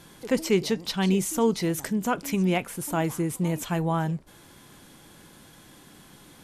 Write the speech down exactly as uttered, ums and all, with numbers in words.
footage of Chinese soldiers conducting the exercises near Taiwan.